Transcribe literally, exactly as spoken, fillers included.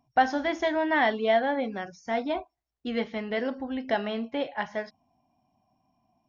Pasó de ser una aliada de Narsaya y defenderlo públicamente a ser su enemiga.